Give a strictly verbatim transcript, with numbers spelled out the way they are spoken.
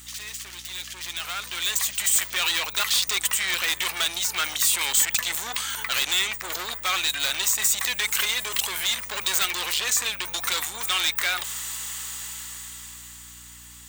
C'est le directeur général de l'Institut supérieur d'architecture et d'urbanisme à mission au Sud Kivu. René Mpourou parle de la nécessité de créer d'autres villes pour désengorger celle de Bukavu dans les cadres